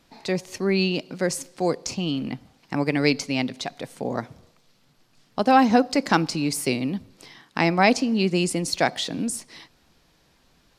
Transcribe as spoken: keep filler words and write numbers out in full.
chapter three, verse fourteen, and we're going to read to the end of chapter four. Although I hope to come to you soon, I am writing you these instructions